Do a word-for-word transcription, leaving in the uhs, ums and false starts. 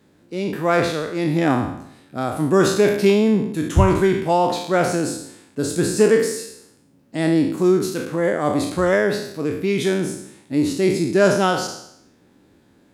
in Christ or in him. Uh, from verse fifteen to twenty-three, Paul expresses the specifics and he includes the prayer of his prayers for the Ephesians. And he states he does not